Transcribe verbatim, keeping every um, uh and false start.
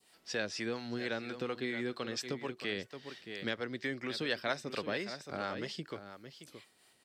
O sea, ha sido muy grande todo lo que he vivido con esto porque me ha permitido incluso viajar hasta otro país, a México.